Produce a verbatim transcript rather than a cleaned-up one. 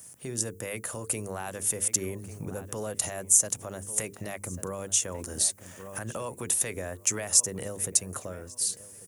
He was a big, hulking lad of fifteen, with a bullet head set upon a thick neck and broad shoulders, an awkward figure dressed in ill-fitting clothes.